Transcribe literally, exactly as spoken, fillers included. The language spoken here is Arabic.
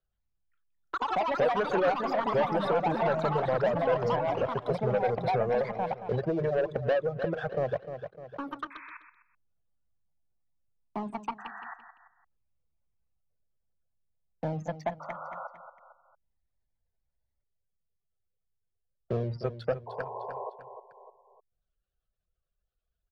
وفي نفس الوقت وفي نفس الوقت احنا نسجل مع بعض في القسم اللي انا بتصل معاه الاثنين مليون رقم بعض ونكمل حتى مع بعض. بالضبط.